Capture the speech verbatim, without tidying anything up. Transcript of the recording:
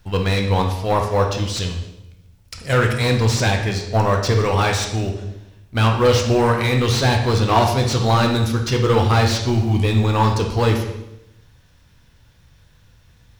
of a man gone far, far too soon. Eric Andelsack is on our Thibodaux High School Mount Rushmore. Andelsack was an offensive lineman for Thibodaux High School who then went on to play